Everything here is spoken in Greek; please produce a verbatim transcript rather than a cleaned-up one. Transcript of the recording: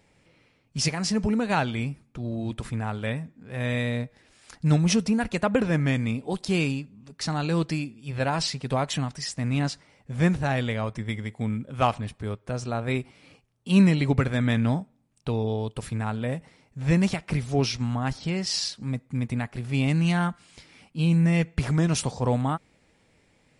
Η σεκάνηση είναι πολύ μεγάλη του, του φινάλε. Ε, νομίζω ότι είναι αρκετά μπερδεμένη. Οκ, okay, ξαναλέω ότι η δράση και το action αυτής της ταινίας δεν θα έλεγα ότι διεκδικούν δάφνης ποιότητας. Δηλαδή, είναι λίγο μπερδεμένο το, το φινάλε. Δεν έχει ακριβώς μάχες με, με την ακριβή έννοια. Είναι πυγμένο στο χρώμα.